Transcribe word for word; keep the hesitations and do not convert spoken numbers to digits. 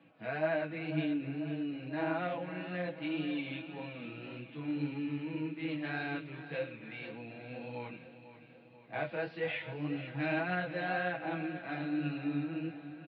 هذه النار التي كنتم بها تكذبون أفسحر هذا أم أنتم